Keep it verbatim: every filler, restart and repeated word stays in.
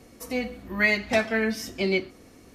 Red peppers, and it